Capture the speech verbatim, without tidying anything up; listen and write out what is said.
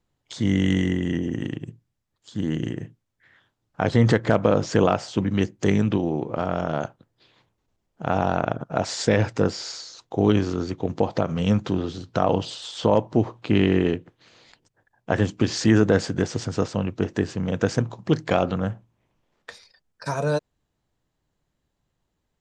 que, que a gente acaba, sei lá, submetendo a, a, a certas coisas e comportamentos e tal, só porque a gente precisa dessa, dessa sensação de pertencimento. É sempre complicado, né? Cara,